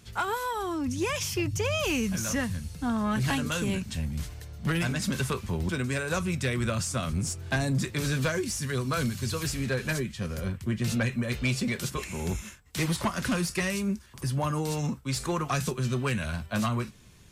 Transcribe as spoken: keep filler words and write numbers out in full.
Oh, yes, you did. I love him. Oh, we thank had a moment, you. Jamie. Really? I met him at the football. We had a lovely day with our sons, and it was a very surreal moment because obviously we don't know each other. We just made, made meeting at the football. It was quite a close game. It was one all. We scored. I thought was the winner, and I went,